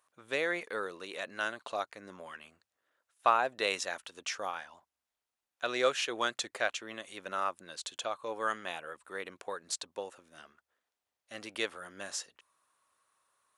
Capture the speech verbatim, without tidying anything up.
Very early at nine o'clock in the morning, five days after the trial, Alyosha went to Katerina Ivanovna's to talk over a matter of great importance to both of them, and to give her a message.